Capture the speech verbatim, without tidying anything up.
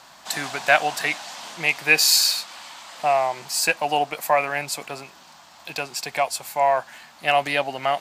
too, but that will take make this um, sit a little bit farther in so it doesn't it doesn't stick out so far, and I'll be able to mount